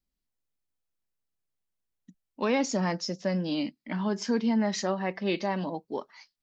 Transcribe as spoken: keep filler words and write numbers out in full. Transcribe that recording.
我也喜欢吃森林，然后秋天的时候还可以摘蘑菇。